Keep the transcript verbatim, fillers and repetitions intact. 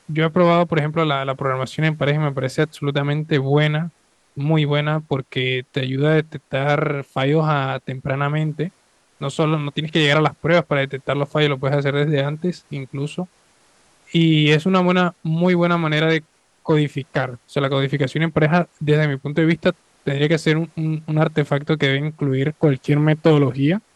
Yo he probado, por ejemplo, la, la programación en pareja y me parece absolutamente buena, muy buena, porque te ayuda a detectar fallos a, tempranamente. No solo no tienes que llegar a las pruebas para detectar los fallos, lo puedes hacer desde antes incluso. Y es una buena, muy buena manera de codificar. O sea, la codificación en pareja, desde mi punto de vista, tendría que ser un, un- un artefacto que debe incluir cualquier metodología